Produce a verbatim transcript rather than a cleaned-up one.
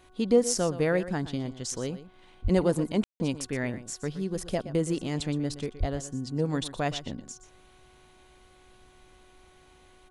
He did so very conscientiously, and it was an interesting experience, for he was kept busy answering Mister Edison's numerous questions.